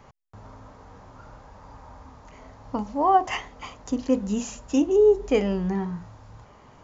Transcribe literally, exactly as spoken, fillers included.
вот теперь действительно